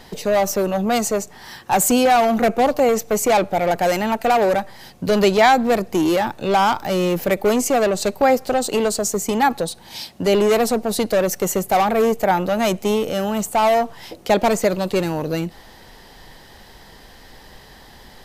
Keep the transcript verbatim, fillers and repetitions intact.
Hace unos meses hacía un reporte especial para la cadena en la que labora, donde ya advertía la eh, frecuencia de los secuestros y los asesinatos de líderes opositores que se estaban registrando en Haití, en un estado que al parecer no tiene orden.